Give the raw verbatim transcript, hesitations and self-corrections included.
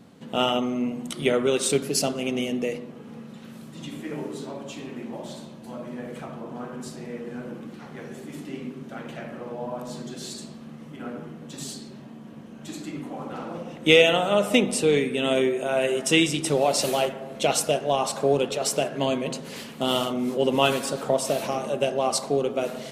um, you know, really stood for something in the end there. Did you feel it was an opportunity lost? Like you had a couple of moments there, you know, you have the fifty, don't capitalise, and just, you know, just just didn't quite know it. Yeah, and I, I think too, you know, uh, it's easy to isolate just that last quarter, just that moment, um, or the moments across that that last quarter. But